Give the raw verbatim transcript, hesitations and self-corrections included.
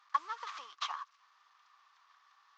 Another feature.